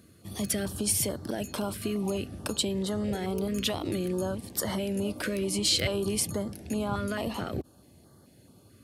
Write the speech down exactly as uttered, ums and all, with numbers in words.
Like toffee, sip like coffee, wake up, change your mind and drop me. Love to hate me, crazy, shady, spin me on like hot.